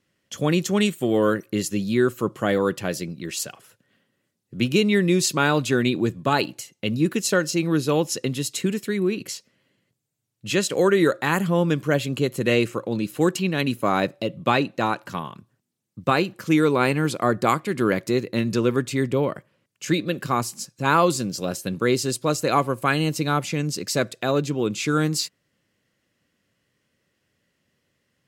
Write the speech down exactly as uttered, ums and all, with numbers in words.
twenty twenty-four is the year for prioritizing yourself. Begin your new smile journey with Byte, and you could start seeing results in just two to three weeks. Just order your at-home impression kit today for only fourteen ninety-five dollars at byte dot com. Byte clear liners are doctor-directed and delivered to your door. Treatment costs thousands less than braces, plus they offer financing options, accept eligible insurance.